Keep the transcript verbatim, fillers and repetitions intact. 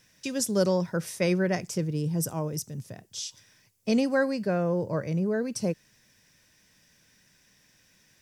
She was little, her favorite activity has always been fetch. Anywhere we go or anywhere we take